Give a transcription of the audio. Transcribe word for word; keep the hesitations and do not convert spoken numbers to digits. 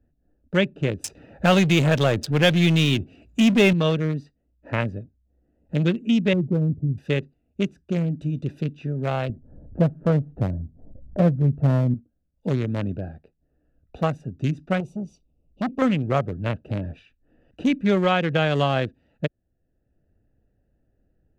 brake kits, L E D headlights, whatever you need, eBay Motors has it. And with eBay Guaranteed Fit, it's guaranteed to fit your ride the first time, every time, or your money back. Plus, at these prices, you're burning rubber, not cash. Keep your ride or die alive